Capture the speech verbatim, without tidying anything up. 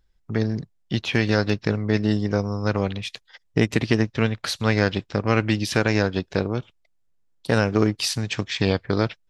Belli, İTÜ'ye geleceklerin belli ilgili alanları var işte. Elektrik elektronik kısmına gelecekler var. Bilgisayara gelecekler var. Genelde o ikisini çok şey yapıyorlar.